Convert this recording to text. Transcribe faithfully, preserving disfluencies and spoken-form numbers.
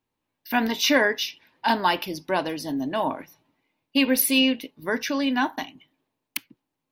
From the church, unlike his brothers in the North, he received virtually nothing.